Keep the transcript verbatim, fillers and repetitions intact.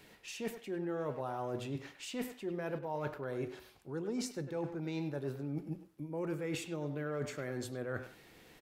shift your neurobiology, shift your metabolic rate, release the dopamine that is the motivational neurotransmitter,